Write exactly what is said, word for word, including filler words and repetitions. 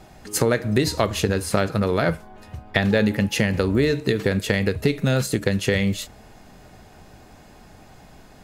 select this option that size on the left, and then you can change the width, you can change the thickness, you can change